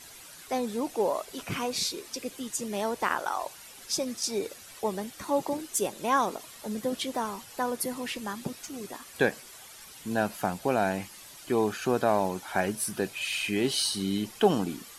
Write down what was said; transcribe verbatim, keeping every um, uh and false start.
但如果一开始这个地基没有打牢，甚至我们偷工减料了，我们都知道到了最后是瞒不住的。对，那反过来就说到孩子的学习动力，